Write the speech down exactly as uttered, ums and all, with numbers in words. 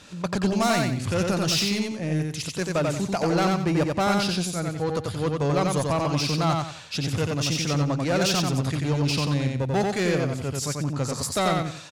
בכדורמים, נבחרת הנשים תשתתף באליפות העולם ביפן, שש עשרה הנבחרות הבכירות בעולם, זו הפעם הראשונה שנבחרת הנשים שלנו מגיעה לשם, זה מתחיל ביום ראשון בבוקר, הנבחרת תשחק מול קזחסטן,